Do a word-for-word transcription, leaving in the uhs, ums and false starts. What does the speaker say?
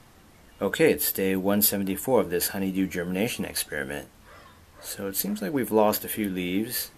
Okay, it's day one seventy-four of this honeydew germination experiment. So it seems like we've lost a few leaves.